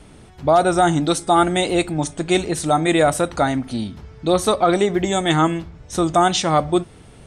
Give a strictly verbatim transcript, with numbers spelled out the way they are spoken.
बाद अज़ां हिंदुस्तान में एक मुस्तकिल इस्लामी रियासत कायम की। दोस्तों अगली वीडियो में हम सुल्तान शहाबुद्दीन